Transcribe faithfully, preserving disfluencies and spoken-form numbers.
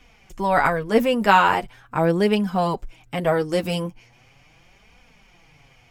explore our living God, our living hope, and our living